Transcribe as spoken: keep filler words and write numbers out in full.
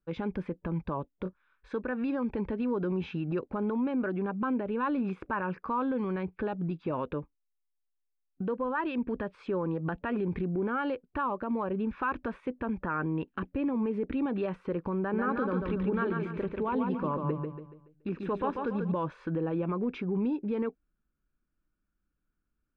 millenovecentosettantotto sopravvive a un tentativo d'omicidio quando un membro di una banda rivale gli spara al collo in un nightclub di Kyoto. Dopo varie imputazioni e battaglie in tribunale, Taoka muore di infarto a settanta anni, appena un mese prima di essere condannato da un tribunale distrettuale di Kobe. Il suo posto di boss della Yamaguchi Gumi viene occupato